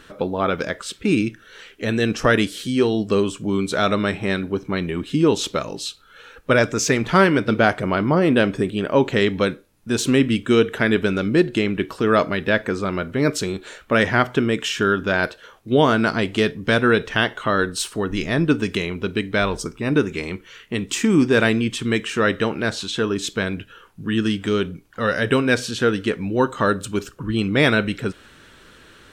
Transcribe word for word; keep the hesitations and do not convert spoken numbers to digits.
a lot of X P, and then try to heal those wounds out of my hand with my new heal spells. But at the same time, at the back of my mind, I'm thinking, okay, but this may be good kind of in the mid-game to clear out my deck as I'm advancing, but I have to make sure that, one, I get better attack cards for the end of the game, the big battles at the end of the game, and two, that I need to make sure I don't necessarily spend really good, or I don't necessarily get more cards with green mana, because